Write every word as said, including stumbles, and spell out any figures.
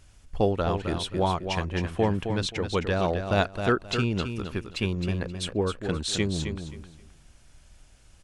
pulled out his watch and informed Mister Waddell that thirteen of the fifteen minutes were consumed.